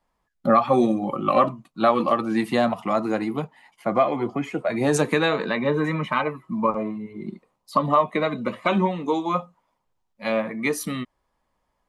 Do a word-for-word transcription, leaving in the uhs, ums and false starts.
راحوا الأرض، لقوا الأرض دي فيها مخلوقات غريبة. فبقوا بيخشوا في أجهزة كده، الأجهزة دي مش عارف باي somehow كده بتدخلهم جوه آه، جسم